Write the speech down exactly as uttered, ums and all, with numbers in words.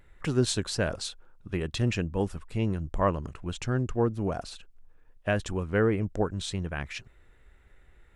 After this success, the attention both of king and parliament was turned toward the west, as to a very important scene of action.